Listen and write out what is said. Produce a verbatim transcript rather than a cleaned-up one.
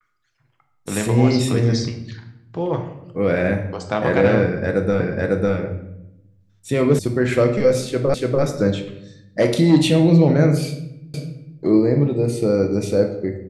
Eu lembro Sim, algumas coisas sim. assim. Pô, Ué, gostava pra era, caramba. era da, era da. Sim, eu gostei. Super Choque eu assistia, ba- assistia bastante. É que tinha alguns momentos, eu lembro dessa, dessa época.